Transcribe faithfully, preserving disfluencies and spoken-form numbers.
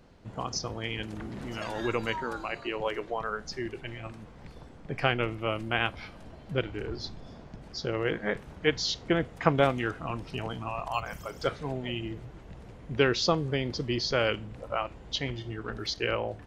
constantly, and you know, a Widowmaker might be like a one or a two depending on the kind of uh, map that it is. So it, it, it's going to come down to your own feeling on, on it, but definitely there's something to be said about changing your render scale